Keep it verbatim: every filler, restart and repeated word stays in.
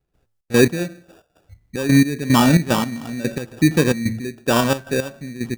Heute, ja, wir gemeinsam an das düsteren Glück darauf werfen, diese